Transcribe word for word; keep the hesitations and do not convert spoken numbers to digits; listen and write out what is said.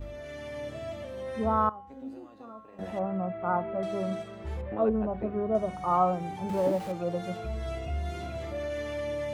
Yeah, comparing my thoughts, I think, I mean, at the root of it all, and, and really at the root of this